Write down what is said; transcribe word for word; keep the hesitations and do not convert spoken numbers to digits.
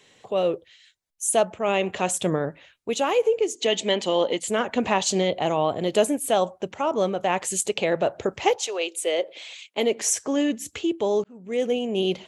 quote, subprime customer, which I think is judgmental. It's not compassionate at all. And it doesn't solve the problem of access to care, but perpetuates it and excludes people who really need